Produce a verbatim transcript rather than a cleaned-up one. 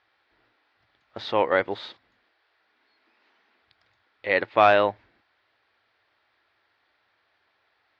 assault rifles. Add a file.